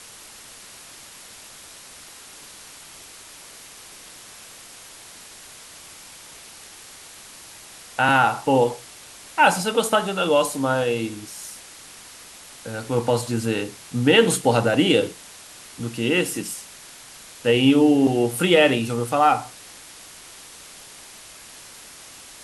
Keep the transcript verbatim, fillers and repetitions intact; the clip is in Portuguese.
Ah, pô. Ah, se você gostar de um negócio mais, é, como eu posso dizer, menos porradaria do que esses, tem o Free Eren, já ouviu falar?